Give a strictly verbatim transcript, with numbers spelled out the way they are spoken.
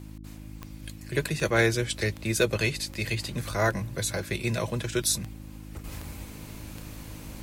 Glücklicherweise stellt dieser Bericht die richtigen Fragen, weshalb wir ihn auch unterstützen.